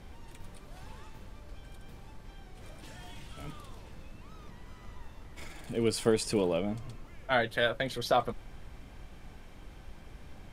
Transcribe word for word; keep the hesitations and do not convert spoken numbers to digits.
It was first to eleven. All right, chat. Thanks for stopping.